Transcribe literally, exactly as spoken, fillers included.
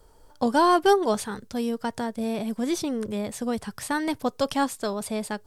小川文吾さんという方で、ご自身ですごいたくさんねポッドキャストを制作